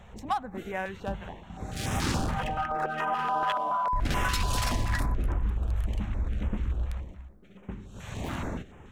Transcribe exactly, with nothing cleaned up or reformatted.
some other videos over there.